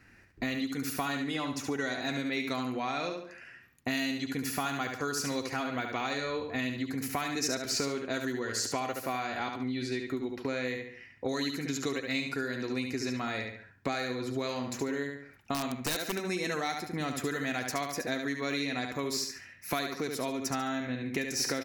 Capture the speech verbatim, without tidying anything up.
And you can find me on Twitter at M M A Gone Wild. And you can find my personal account in my bio. And you can find this episode everywhere. Spotify, Apple Music, Google Play. Or you can just go to Anchor, and the link is in my bio as well on Twitter. Um, definitely interact with me on Twitter, man. I talk to everybody, and I post fight clips all the time and get discussions